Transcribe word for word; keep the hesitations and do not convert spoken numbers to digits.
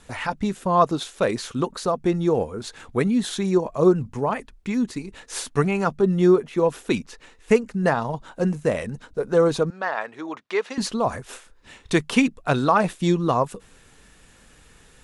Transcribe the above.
A happy father's face looks up in yours when you see your own bright beauty springing up anew at your feet. Think now and then that there is a man who would give his life to keep a life you love